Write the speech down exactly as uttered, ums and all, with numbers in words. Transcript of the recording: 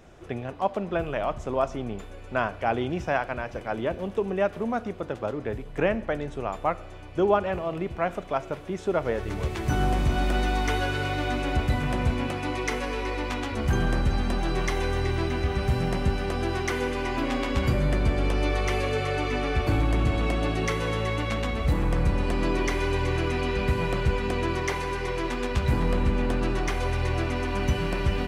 dengan open plan layout seluas ini. Nah, kali ini saya akan ajak kalian untuk melihat rumah tipe terbaru dari Grand Peninsula Park, the one and only private cluster di Surabaya Timur.